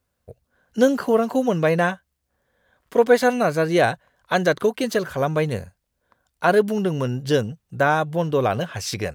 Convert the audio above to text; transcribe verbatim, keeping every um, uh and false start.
नों खौरांखौ मोनबाय ना? प्रफेसार नार्जारिया आनजादखौ केनसेल खालामबायनो आरो बुंदोंमोन जों दा बन्द लानो हासिगोन!